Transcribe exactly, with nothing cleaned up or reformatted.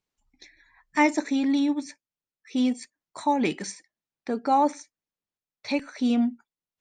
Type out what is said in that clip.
As he leaves his colleagues, the Goths take him